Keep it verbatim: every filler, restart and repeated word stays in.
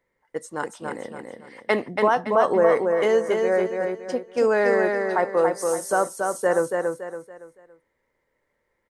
It's not it's canon. Not canon. And, and Black Butler, Butler is a very, very particular type of, type of subset of, of